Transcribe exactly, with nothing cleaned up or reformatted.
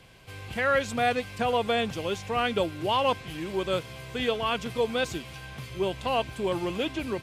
charismatic televangelist trying to wallop you with a theological message. We'll talk to a religion